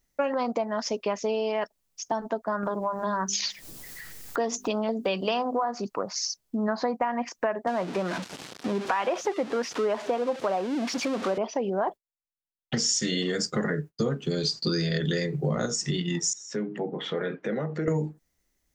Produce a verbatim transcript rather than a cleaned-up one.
Realmente no sé qué hacer. Están tocando algunas cuestiones de lenguas y pues no soy tan experta en el tema. Me parece que tú estudiaste algo por ahí, no sé si me podrías ayudar. Sí, es correcto. Yo estudié lenguas y sé un poco sobre el tema, pero